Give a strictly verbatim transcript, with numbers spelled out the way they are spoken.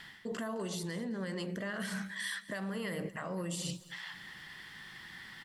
Para hoje, né? Não é nem para para amanhã, é para hoje.